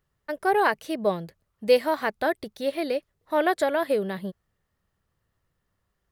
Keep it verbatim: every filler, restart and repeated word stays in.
ତାଙ୍କର ଆଖି ବନ୍ଦ, ଦେହ ହାତ ଟିକିଏ ହେଲେ ହଲଚଲ ହେଉନାହିଁ ।